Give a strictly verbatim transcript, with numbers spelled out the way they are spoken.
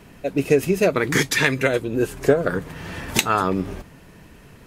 because he's having a good time driving this car. Um,